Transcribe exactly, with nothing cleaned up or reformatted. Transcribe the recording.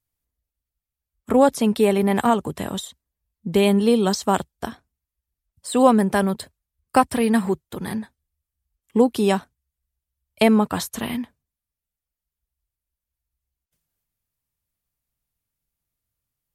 Ruotsinkielinen alkuteos Den lilla svarta. Suomentanut Katriina Huttunen. Lukija Emma Castrén.